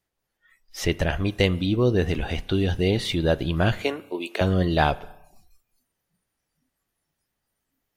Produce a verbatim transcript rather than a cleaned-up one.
Se transmite en vivo desde los estudios de Ciudad Imagen, ubicado en la Av.